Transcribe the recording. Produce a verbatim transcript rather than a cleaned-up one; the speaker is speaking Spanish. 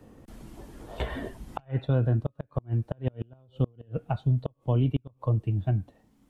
Ha hecho desde entonces comentarios aislados sobre asuntos políticos contingentes.